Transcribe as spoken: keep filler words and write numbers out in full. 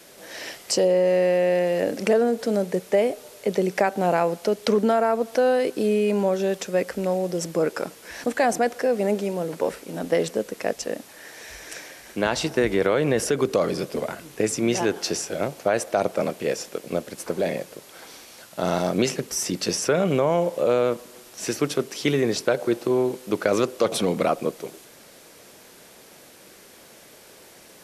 че гледането на дете е деликатна работа, трудна работа и може човек много да сбърка. Но в крайна сметка винаги има любов и надежда, така че... Нашите герои не са готови за това. Те си мислят, да. че са. Това е старта на пиесата, на представлението. А, мислят си, че са, но а, се случват хиляди неща, които доказват точно обратното.